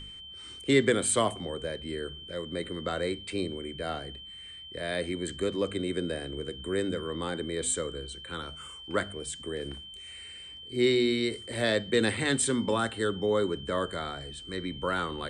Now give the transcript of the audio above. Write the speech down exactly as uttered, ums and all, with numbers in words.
He had been a sophomore that year. That would make him about eighteen when he died. Yeah, he was good looking even then, with a grin that reminded me of Soda's, a kind of reckless grin. He had been a handsome black-haired boy with dark eyes, maybe brown like